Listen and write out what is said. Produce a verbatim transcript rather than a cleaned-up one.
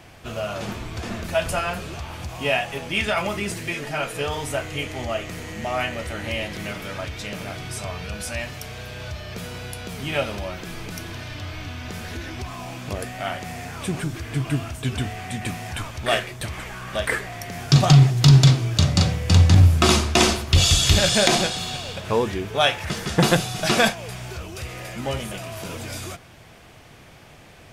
the cut time. Yeah, it, these are, I want these to be the kind of fills that people like mime with their hands whenever they're like jamming out the song. You know what I'm saying? You know the one. Like, alright. Like, like, pop. Told you. Like, money making fills.